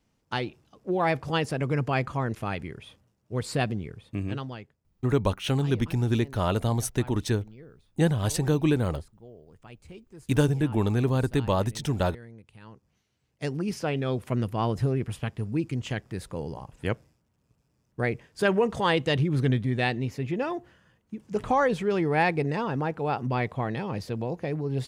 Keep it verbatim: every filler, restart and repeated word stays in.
I or I have clients that are going to buy a car in five years or seven years. Mm-hmm. And I'm like, യുടെ ഭക്ഷണം ലഭിക്കുന്നതിലെ കാലതാമസത്തെക്കുറിച്ച് ഞാൻ ആശങ്കാകുലനാണ്. ഇതതിന്റെ ഗുണനിലവാരത്തെ ബാധിച്ചിട്ടുണ്ടാകും. At least I know from the volatility perspective, we can check this goal off. Yep. Right? So I had one client that he was going to do that, and he said, you know, the car is really ragged now. I might go out and buy a car now. I said, well, okay, we'll just